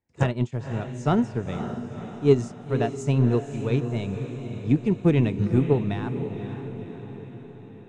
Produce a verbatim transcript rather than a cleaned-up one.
kind of interesting about Sun Surveyor is for that same Milky Way thing, you can put in a Google map